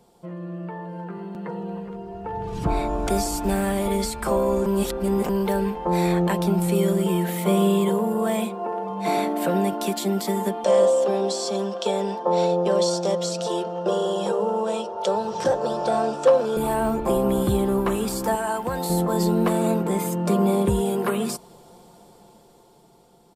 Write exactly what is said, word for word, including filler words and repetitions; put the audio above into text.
This night is cold in your kingdom. I can feel you fade away. From the kitchen to the bathroom sinking. Your steps keep me awake. Don't cut me down, throw me out, leave me here to waste. I once was a man with dignity and grace.